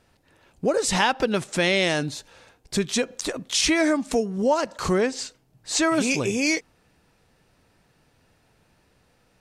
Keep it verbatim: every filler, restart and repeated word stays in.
What has happened to fans to, j- to cheer him for what, Chris? Seriously. He, he,